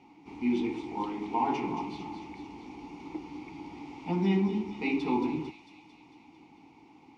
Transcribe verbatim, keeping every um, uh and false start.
music for a larger audience. And then Beethoven